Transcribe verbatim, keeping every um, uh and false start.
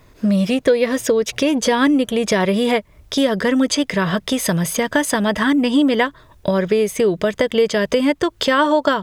मेरी तो यह सोच के जान निकली जा रही है कि अगर मुझे ग्राहक की समस्या का समाधान नहीं मिला और वे इसे ऊपर तक ले जाते हैं तो क्या होगा।